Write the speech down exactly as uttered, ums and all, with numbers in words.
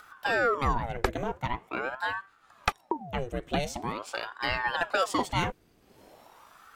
Oh no, I'm gonna pick him up then. And replace him. And replace this now.